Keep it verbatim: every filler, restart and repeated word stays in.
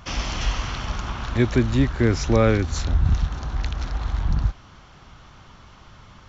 Это дикая славица.